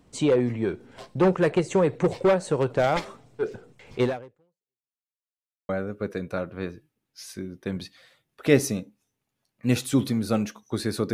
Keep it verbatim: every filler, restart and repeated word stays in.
a eu lieu. Donc la question est pourquoi ce retard? Et la réponse para tentar ver se temos, porque é assim, nestes últimos anos que o Conceição